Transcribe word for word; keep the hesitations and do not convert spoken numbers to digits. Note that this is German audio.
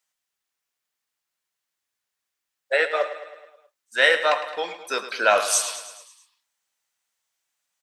Selber, selber Punkteplatz.